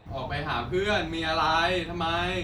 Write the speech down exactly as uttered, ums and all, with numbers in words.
ออกไปหาเพื่อนมีอะไรทำไม